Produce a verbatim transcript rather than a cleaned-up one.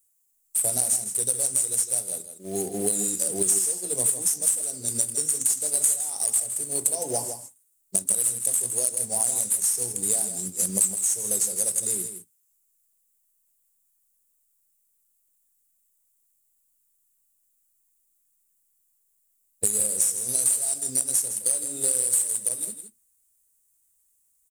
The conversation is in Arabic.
فانا عشان كده بنزل اشتغل، والشغل ما فيهوش مثلا انك تنزل تشتغل ساعه او ساعتين وتروح، ما انت لازم تاخد وقت معين في الشغل، يعني اما الشغل هيشغلك ليه؟ هي الشغلانه عندي ان انا شغال صيدلي